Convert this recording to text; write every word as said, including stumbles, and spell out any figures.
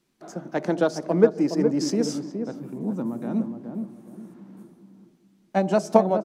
I can just I can omit just these omit indices. Let me remove them again. And just talk about